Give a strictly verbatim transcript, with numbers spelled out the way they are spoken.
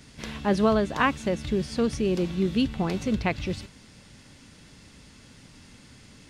as well as access to associated U V points in texture